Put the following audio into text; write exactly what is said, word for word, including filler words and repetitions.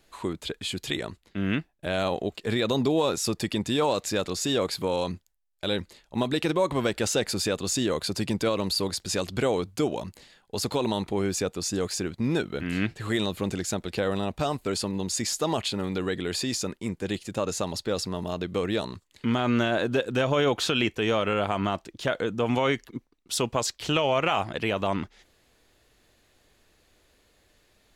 sju tjugotre. Mm. Eh, och redan då så tycker inte jag att Seattle Seahawks var, eller om man blickar tillbaka på vecka sex och Seattle Seahawks, så tycker inte jag de såg speciellt bra ut då. Och så kollar man på hur Seattle Seahawks ser ut nu. Mm. Till skillnad från till exempel Carolina Panthers, som de sista matcherna under regular season inte riktigt hade samma spel som de hade i början. Men det, det har ju också lite att göra det här med att de var ju så pass klara redan